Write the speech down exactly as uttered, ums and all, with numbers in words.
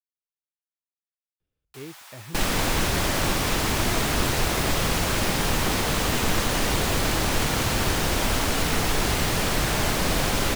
ایک اہم